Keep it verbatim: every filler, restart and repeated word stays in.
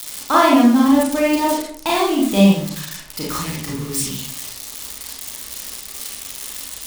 I am not afraid of anything, declared the woozy.